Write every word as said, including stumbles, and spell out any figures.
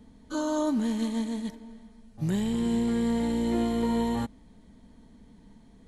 come me.